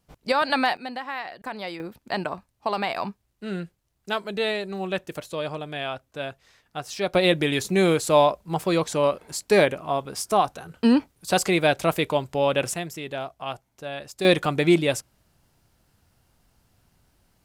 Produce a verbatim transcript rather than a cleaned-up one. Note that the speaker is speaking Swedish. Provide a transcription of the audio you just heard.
Ja, nej, men, men det här kan jag ju ändå hålla med om. Mm. Ja, men det är nog lätt att förstå. Jag håller med att, uh, att köpa elbil just nu så man får ju också stöd av staten. Mm. Så jag skriver Trafikon på deras hemsida att uh, stöd kan beviljas